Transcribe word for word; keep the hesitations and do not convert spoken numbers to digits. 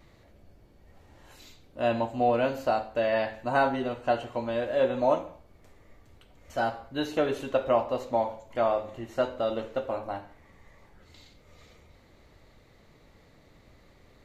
um, på morgonen, så att uh, den här videon kanske kommer övermorgon. Så att nu ska vi sluta prata, smaka, tillsätta och lukta på den här.